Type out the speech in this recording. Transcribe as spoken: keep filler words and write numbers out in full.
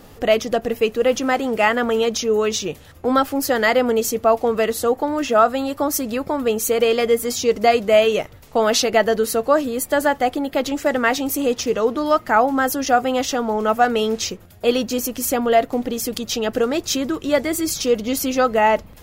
Prédio da Prefeitura de Maringá na manhã de hoje. Uma funcionária municipal conversou com o jovem e conseguiu convencer ele a desistir da ideia. Com a chegada dos socorristas, a técnica de enfermagem se retirou do local, mas o jovem a chamou novamente. Ele disse que se a mulher cumprisse o que tinha prometido, ia desistir de se jogar.